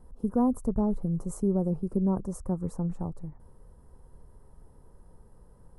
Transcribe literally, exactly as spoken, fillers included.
He glanced about him to see whether he could not discover some shelter.